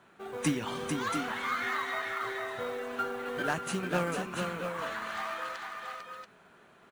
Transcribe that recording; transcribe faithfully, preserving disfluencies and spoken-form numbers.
Dio, Dio, Dio. Latin girl.